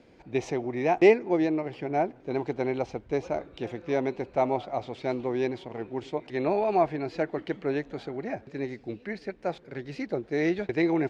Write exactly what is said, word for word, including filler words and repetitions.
de seguridad del gobierno regional. Tenemos que tener la certeza que efectivamente estamos asociando bien esos recursos, que no vamos a financiar cualquier proyecto de seguridad. Tiene que cumplir ciertos requisitos, entre ellos que tenga un